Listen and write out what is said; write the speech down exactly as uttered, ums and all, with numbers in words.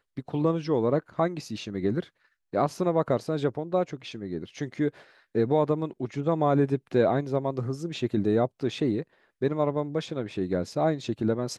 bir kullanıcı olarak hangisi işime gelir? Ya aslına bakarsan Japon daha çok işime gelir. Çünkü e, bu adamın ucuza mal edip de aynı zamanda hızlı bir şekilde yaptığı şeyi benim arabamın başına bir şey gelse aynı şekilde ben